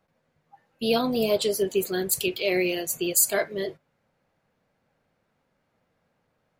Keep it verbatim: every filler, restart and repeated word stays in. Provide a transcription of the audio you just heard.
Beyond the edges of these landscaped areas, the escarpment